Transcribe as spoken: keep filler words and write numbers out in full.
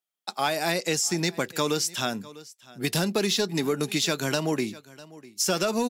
I I S C ने पटकावलं स्थान. विधान परिषद निवडणुकीच्या घडामोडी. सदाभाऊ